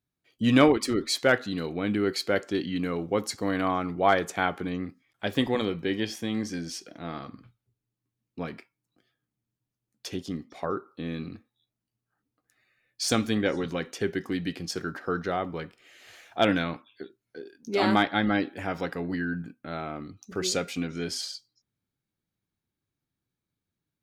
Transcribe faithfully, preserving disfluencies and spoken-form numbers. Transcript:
You know what to expect, you know when to expect it, you know what's going on, why it's happening. I think one of the biggest things is um, like taking part in something that would like typically be considered her job. Like, I don't know. Yeah. I might, I might have like a weird um, perception of this.